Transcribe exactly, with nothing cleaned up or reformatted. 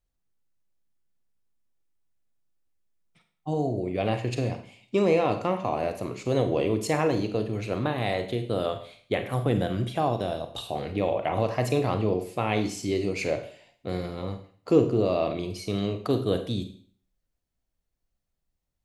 哦，原来是这样。因为啊，刚好呀，怎么说呢，我又加了一个就是卖这个演唱会门票的朋友，然后他经常就发一些就是嗯各个明星各个地